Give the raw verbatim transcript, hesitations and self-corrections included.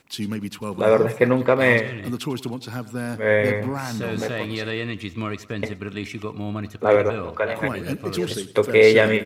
to maybe twelve. La verdad es que nunca me, and the tourists want to have their, me their brand. So saying, yeah, the energy is more expensive, but at least you've got more money to pay the bill. Quite. And it's also que ella